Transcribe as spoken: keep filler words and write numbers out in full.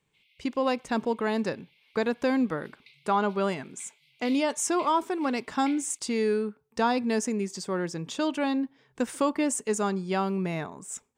People like Temple Grandin, Greta Thunberg, Donna Williams. And yet, so often when it comes to diagnosing these disorders in children, the focus is on young males.